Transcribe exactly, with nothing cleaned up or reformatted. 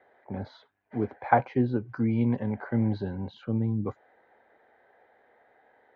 with patches of green and crimson swimming before